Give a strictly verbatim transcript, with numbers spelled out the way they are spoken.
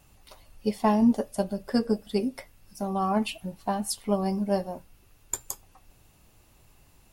He found that the Lukuga Creek was a large and fast-flowing river.